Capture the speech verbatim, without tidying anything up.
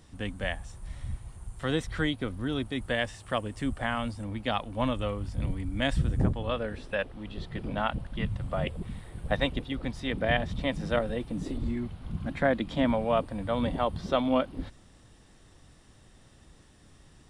big bass. For this creek, a really big bass is probably two pounds, and we got one of those, and we messed with a couple others that we just could not get to bite. I think if you can see a bass, chances are they can see you. I tried to camo up, and it only helps somewhat.